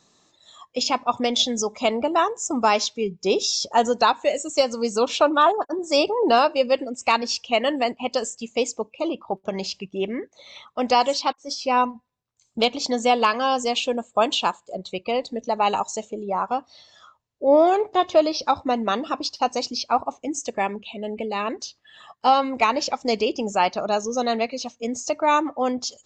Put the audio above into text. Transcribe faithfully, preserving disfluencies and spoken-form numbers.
Ich habe auch Menschen so kennengelernt, zum Beispiel dich. Also dafür ist es ja sowieso schon mal ein Segen, ne? Wir würden uns gar nicht kennen, wenn hätte es die Facebook-Kelly-Gruppe nicht gegeben. Und dadurch hat sich ja wirklich eine sehr lange, sehr schöne Freundschaft entwickelt, mittlerweile auch sehr viele Jahre. Und natürlich auch mein Mann habe ich tatsächlich auch auf Instagram kennengelernt. Ähm, gar nicht auf einer Dating-Seite oder so, sondern wirklich auf Instagram. Und